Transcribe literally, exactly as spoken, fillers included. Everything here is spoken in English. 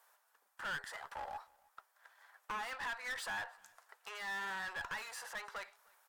For example, I am happier set, and I used to think, like,